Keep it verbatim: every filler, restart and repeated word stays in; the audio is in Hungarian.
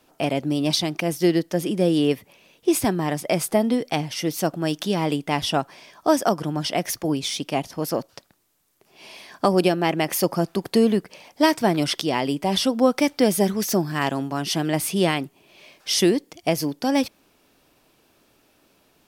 Eredményesen kezdődött az idei év, hiszen már az esztendő első szakmai kiállítása, az Agromas Expo is sikert hozott. Ahogyan már megszokhattuk tőlük, látványos kiállításokból kétezer-huszonháromban sem lesz hiány, sőt, ezúttal egy